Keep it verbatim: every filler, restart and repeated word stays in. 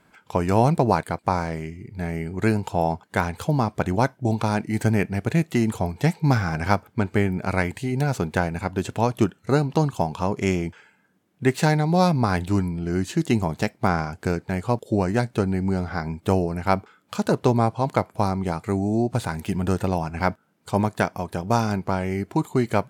ขอย้อนประวัติกลับไปในเรื่องของการเข้ามาปฏิวัติวงการอินเทอร์เน็ตในประเทศจีนของแจ็คหม่านะครับมันเป็นอะไรที่น่าสนใจนะครับโดยเฉพาะจุดเริ่มต้นของเขาเองเด็กชายนามว่าหม่ายุนหรือชื่อจริงของแจ็คหม่าเกิดในครอบครัวยากจนในเมืองหางโจวนะครับเขาเติบโตมาพร้อมกับความอยากรู้ภาษาอังกฤษมาโดยตลอดนะครับเขามักจะออกจากบ้านไปพูดคุยกับ